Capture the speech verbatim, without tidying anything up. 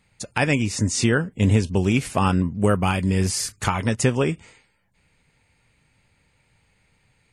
I think he's sincere in his belief on where Biden is cognitively.